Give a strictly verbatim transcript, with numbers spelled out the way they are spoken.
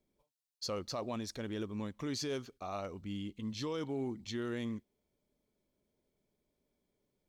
So type one is going to be a little bit more inclusive. Uh, it will be enjoyable during